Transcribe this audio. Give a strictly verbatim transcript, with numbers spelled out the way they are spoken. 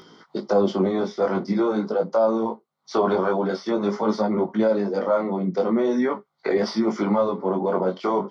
Estados Unidos se retiró del Tratado sobre Regulación de Fuerzas Nucleares de Rango Intermedio, que había sido firmado por Gorbachov